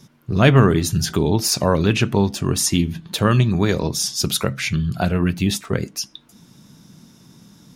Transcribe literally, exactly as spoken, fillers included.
Libraries and schools are eligible to receive "Turning Wheels" subscription at a reduced rate.